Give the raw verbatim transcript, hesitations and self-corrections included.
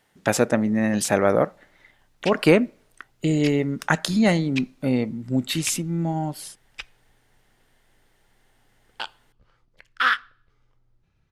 pasa también en El Salvador, porque eh, aquí hay eh, muchísimos